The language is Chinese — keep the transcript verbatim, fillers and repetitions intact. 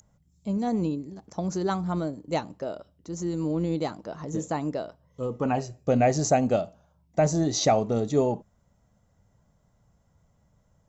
哎，那你同时让他们两个，就是母女两个还是三个？呃，本来是本来是三个，但是小的就